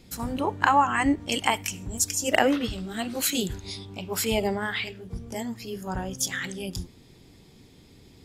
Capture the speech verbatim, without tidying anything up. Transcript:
فندق او عن الاكل. ناس كتير قوي بيهمها البوفيه. البوفيه يا جماعه حلو جدا وفيه فرايتي عاليه جدا.